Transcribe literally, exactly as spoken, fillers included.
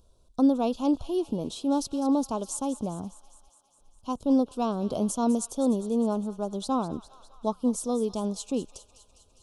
On the right-hand pavement. She must be almost out of sight now. Catherine looked round and saw Miss Tilney leaning on her brother's arm, walking slowly down the street.